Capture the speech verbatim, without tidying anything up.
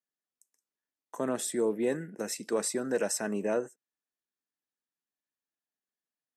Conoció bien la situación de la sanidad.